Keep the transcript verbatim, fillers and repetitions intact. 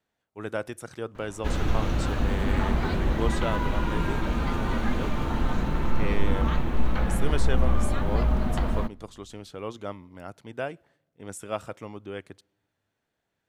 הוא לדעתי צריך להיות באזור של מרק, של גושה ורמלבי. עשרים ושבע מסירות, הצלחות מתוך שלושים ושלוש, גם מעט מדי, עם מסירה אחת לא מדויקת.